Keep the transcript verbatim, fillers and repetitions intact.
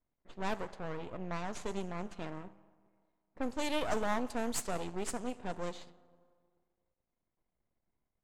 Laboratory in Miles City, Montana, completed a long-term study recently published